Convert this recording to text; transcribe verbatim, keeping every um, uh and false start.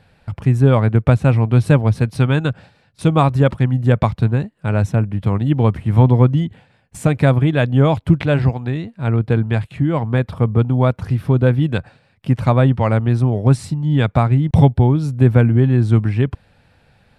À priseur et de passage en Deux-Sèvres cette semaine, ce mardi après-midi à Parthenay, à la salle du temps libre, puis vendredi cinq avril à Niort, toute la journée, à l'hôtel Mercure, maître Benoît Triffaut-David, qui travaille pour la maison Rossini à Paris, propose d'évaluer les objets